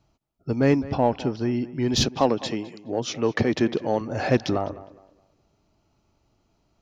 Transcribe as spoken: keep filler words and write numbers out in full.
The main part of the municipality was located on a headland.